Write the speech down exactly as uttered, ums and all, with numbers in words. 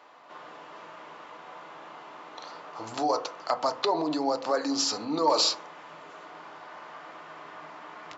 Вот, а потом у него отвалился нос.